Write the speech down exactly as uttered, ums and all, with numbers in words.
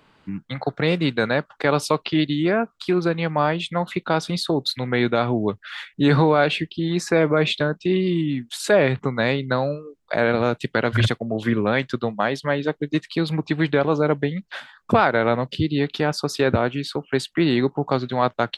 incompreendida, né? Porque ela só queria que os animais não ficassem soltos no meio da rua. E eu acho que isso é bastante certo, né? E não ela tipo era vista como vilã e tudo mais, mas acredito que os motivos delas eram bem claros. Ela não queria que a sociedade sofresse perigo por causa de um ataque